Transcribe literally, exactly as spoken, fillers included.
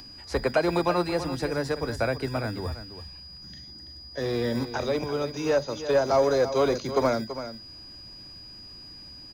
Secretario, muy buenos días y muchas gracias por estar aquí en Marandúa. Eh, Arley, muy buenos días a usted, a Laura y a todo el equipo de Marandúa.